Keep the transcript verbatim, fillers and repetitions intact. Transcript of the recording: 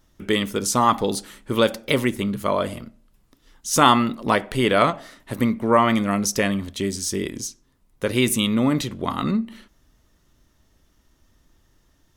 been for the disciples who've left everything to follow him. Some, like Peter, have been growing in their understanding of who Jesus is, that he is the anointed one